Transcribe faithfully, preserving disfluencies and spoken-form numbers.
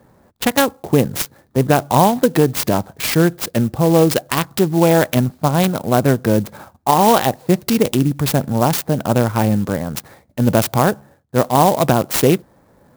Check out Quince. They've got all the good stuff, shirts and polos, activewear, and fine leather goods, all at fifty to eighty percent less than other high-end brands. And the best part? They're all about safe,